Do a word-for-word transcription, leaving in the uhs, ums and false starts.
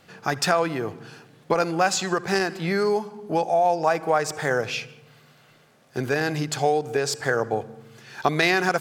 I tell you, but unless you repent, you will all likewise perish." And then he told this parable. A man had a